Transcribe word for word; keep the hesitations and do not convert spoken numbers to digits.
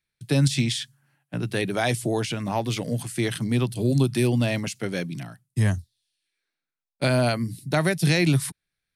advertenties. En dat deden wij voor ze. En dan hadden ze ongeveer gemiddeld honderd deelnemers per webinar. Ja. Um, daar werd redelijk